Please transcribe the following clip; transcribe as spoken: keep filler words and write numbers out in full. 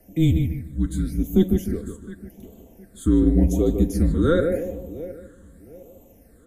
eighty, which is the thicker stuff. So once I get some of that,